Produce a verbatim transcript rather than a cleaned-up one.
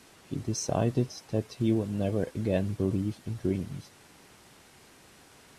He decided that he would never again believe in dreams.